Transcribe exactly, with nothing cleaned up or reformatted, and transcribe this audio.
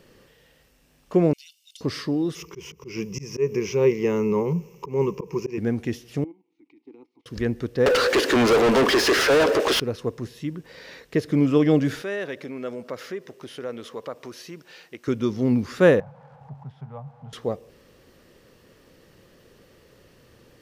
Comment dire autre chose que ce que je disais déjà il y a un an? Comment ne pas poser les mêmes questions? Ceux qui étaient là s'en souviennent peut-être. Qu'est-ce que nous avons donc laissé faire pour que cela soit possible? Qu'est-ce que nous aurions dû faire et que nous n'avons pas fait pour que cela ne soit pas possible? Et que devons-nous faire pour que cela ne soit